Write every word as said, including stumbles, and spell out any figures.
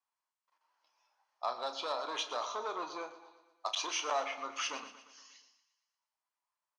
Аӷацәа рышьҭа ахыларазы аԥсышра аашәмырԥшын.